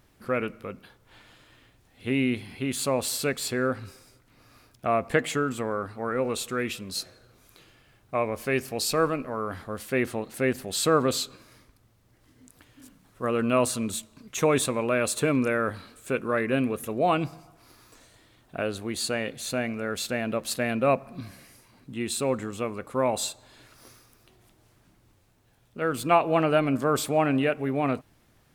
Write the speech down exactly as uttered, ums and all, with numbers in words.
credit, but he he saw six here, uh, pictures or or illustrations of a faithful servant or or faithful faithful service. Brother Nelson's choice of a last hymn there fit right in with the one, as we say, sang there, "Stand up, stand up, ye soldiers of the cross." There's not one of them in verse one, and yet we want to